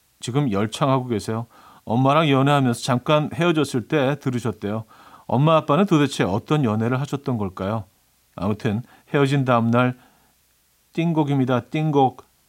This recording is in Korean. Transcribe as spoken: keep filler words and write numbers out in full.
지금 열창하고 계세요. 엄마랑 연애하면서 잠깐 헤어졌을 때 들으셨대요. 엄마 아빠는 도대체 어떤 연애를 하셨던 걸까요? 아무튼 헤어진 다음 날 띵곡입니다. 띵곡